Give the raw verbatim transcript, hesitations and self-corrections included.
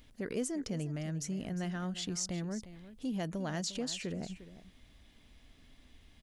"There isn't any Mamsie in the house," she stammered. "He had the last yesterday."